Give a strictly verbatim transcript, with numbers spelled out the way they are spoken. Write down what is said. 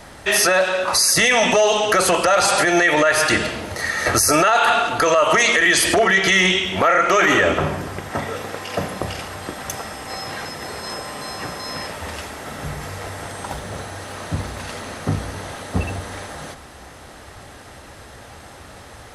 Символ государственной власти. Знак главы Республики Мордовия.